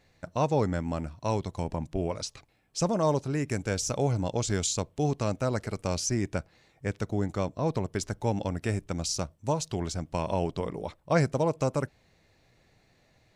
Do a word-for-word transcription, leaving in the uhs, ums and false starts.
avoimemman autokaupan puolesta. Savon aallot liikenteessä -ohjelmaosiossa puhutaan tällä kertaa siitä, että kuinka autolla piste com on kehittämässä vastuullisempaa autoilua. Aihetta valottaa tar-